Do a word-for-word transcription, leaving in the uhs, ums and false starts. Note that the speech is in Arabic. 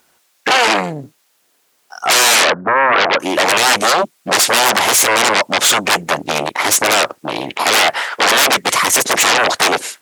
آه، الأغنية دي باسمعها باحس إن أنا م مبسوط جدًا، يعني حاسس إن أنا يعني حاجة أغنية بت بتحسسني بشعور مختلف.